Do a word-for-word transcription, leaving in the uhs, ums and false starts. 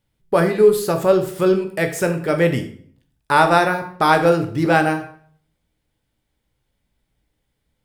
पहिलो सफल film action comedy आवारा पागल दिवाना